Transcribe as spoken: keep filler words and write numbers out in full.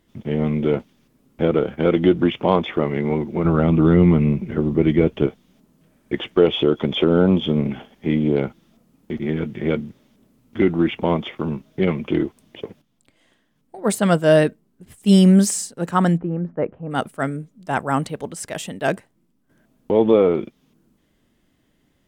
and uh, had a had a good response from him. We went around the room, and everybody got to express their concerns, and he uh, he had he had good response from him too. So, what were some of the themes, the common themes that came up from that roundtable discussion, Doug? Well, the